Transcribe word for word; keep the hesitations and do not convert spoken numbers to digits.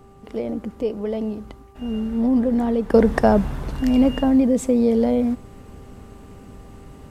எனக்கு தே விளங்கிட்டு மூன்று நாளைக்கு ஒருக்கா எனக்காண்டி இதை செய்யலை.